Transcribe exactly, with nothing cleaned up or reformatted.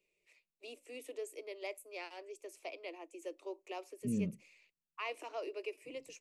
Wie fühlst du das in den letzten Jahren, sich das verändert hat, dieser Druck? Glaubst du, es ist ja. jetzt einfacher, über Gefühle zu